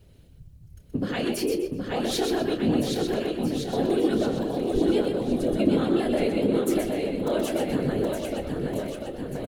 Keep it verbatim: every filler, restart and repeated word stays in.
ভাইছে অস্বাভাবিক অস্বাভাবিক অমূল্য অমূল্য মামলা দায়ের মাঝে